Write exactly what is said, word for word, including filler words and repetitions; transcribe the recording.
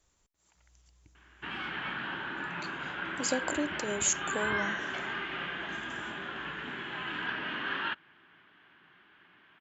закрытая школа